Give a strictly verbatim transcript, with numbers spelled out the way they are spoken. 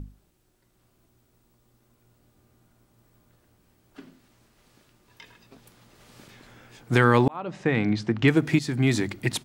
There are a lot of things that give a piece of music its